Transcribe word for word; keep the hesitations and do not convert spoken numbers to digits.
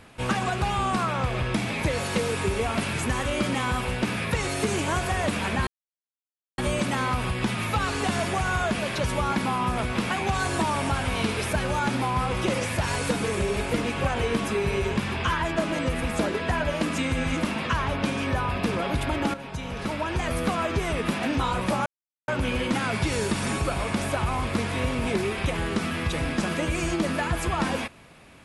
I want more. Fifty billion is not enough. Fifty houses are not enough. Fuck the world, I just want more. I want more money, yes I want more. Yes, I don't believe in equality. I don't believe in solidarity. I belong to a rich minority who want less for you and more for me. Now you wrote the song thinking you can change something, and that's why